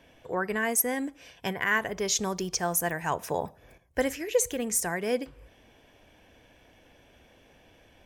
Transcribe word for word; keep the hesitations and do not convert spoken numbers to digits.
organize them, and add additional details that are helpful. But if you're just getting started,